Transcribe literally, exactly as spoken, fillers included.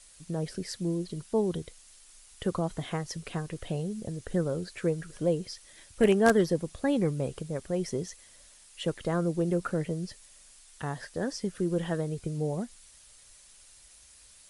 nicely smoothed and folded, took off the handsome counterpane and the pillows trimmed with lace, putting others of a plainer make in their places, shook down the window curtains, asked us if we would have anything more.